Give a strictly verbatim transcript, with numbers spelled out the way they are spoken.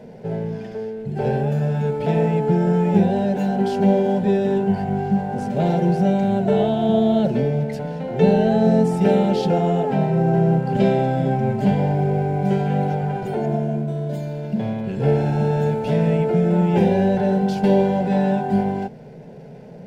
Lepiej by jeden człowiek zmarł za naród, Mesjasza ukrył gród. Lepiej by jeden człowiek